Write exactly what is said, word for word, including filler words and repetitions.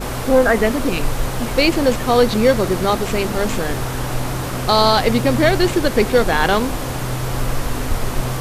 For an identity. The face in his college yearbook is not the same person. Uh, if you compare this to the picture of Adam,